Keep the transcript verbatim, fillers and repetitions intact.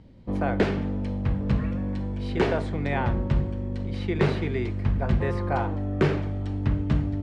Zak, isiltasunean, isil-isilik galdezka.